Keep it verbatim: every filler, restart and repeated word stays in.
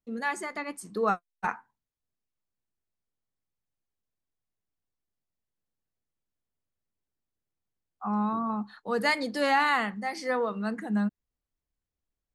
你们那儿现在大概几度啊？哦，我在你对岸，但是我们可能